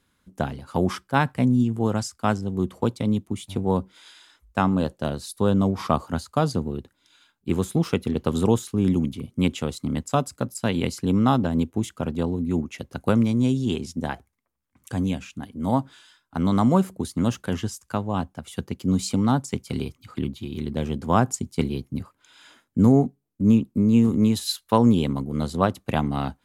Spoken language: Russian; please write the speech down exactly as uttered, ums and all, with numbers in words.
деталях. А уж как они его рассказывают, хоть они пусть его там это, стоя на ушах рассказывают, его слушатели — это взрослые люди. Нечего с ними цацкаться, если им надо, они пусть кардиологию учат. Такое мнение есть, да, конечно. Но оно, на мой вкус, немножко жестковато. Все-таки, ну, семнадцатилетних людей или даже двадцатилетних, ну, не, не, не вполне я могу назвать прямо